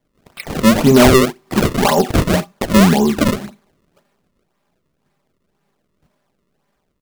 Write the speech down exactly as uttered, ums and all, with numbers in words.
Im Finale der Hauptstadt in Moldau.